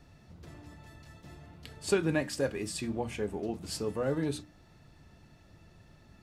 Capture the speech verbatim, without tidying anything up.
So the next step is to wash over all of the silver areas.